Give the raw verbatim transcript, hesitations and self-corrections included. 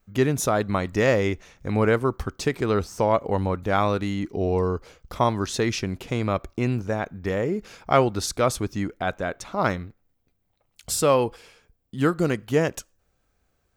get inside my day, and whatever particular thought or modality or conversation came up in that day, I will discuss with you at that time. So you're going to get